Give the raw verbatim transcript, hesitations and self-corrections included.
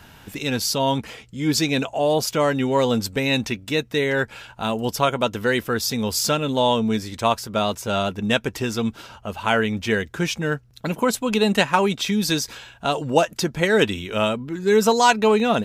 in a song using an all-star New Orleans band to get there. Uh, we'll talk about the very first single, Son-in-Law, in which he talks about uh, the nepotism of hiring Jared Kushner. And of course, we'll get into how he chooses uh, what to parody. Uh, there's a lot going on.